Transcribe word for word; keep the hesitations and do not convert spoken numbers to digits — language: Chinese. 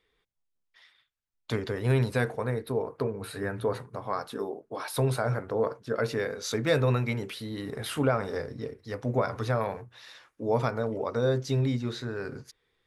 对对，因为你在国内做动物实验做什么的话，就哇松散很多，就而且随便都能给你批，数量也也也不管，不像我，反正我的经历就是。